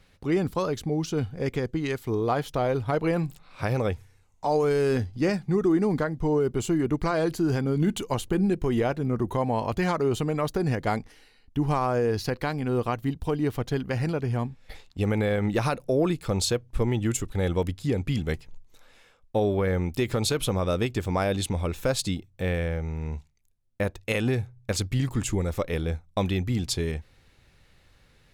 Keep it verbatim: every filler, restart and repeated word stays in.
Brian Frederiksmose, aka B F Lifestyle. Hej Brian. Hej Henrik. Og øh, ja, nu er du endnu en gang på besøg, og du plejer altid at have noget nyt og spændende på hjertet, når du kommer, og det har du jo simpelthen også den her gang. Du har øh, sat gang i noget ret vildt. Prøv lige at fortælle, hvad handler det her om? Jamen, øh, jeg har et årligt koncept på min YouTube-kanal, hvor vi giver en bil væk. Og øh, det er et koncept, som har været vigtigt for mig at, ligesom at holde fast i, øh, at alle, altså bilkulturen er for alle. Om det er en bil til